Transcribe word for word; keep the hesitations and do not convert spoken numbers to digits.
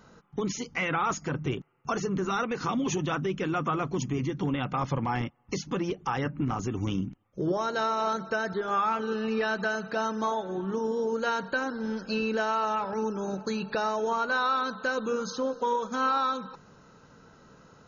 उनसे एराज करते और इस इंतजार में खामोश हो जाते कि अल्लाह ताला कुछ भेजे तो उन्हें अता फरमाए। इस पर ये आयत नाजिल हुई, वला तजअल यदका मग़लूलतन इला उनुक़िका वला तबसुतहा